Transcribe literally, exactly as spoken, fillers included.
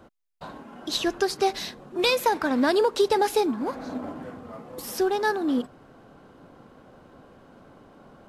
ひょっとして蓮さんから何も聞いてませんの？それなのに